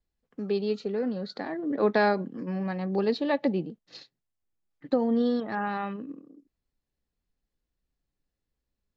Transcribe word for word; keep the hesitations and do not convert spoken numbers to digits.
বেরিয়েছিল নিউজটা। ওটা উম, মানে বলেছিল একটা দিদি। তো উনি আহ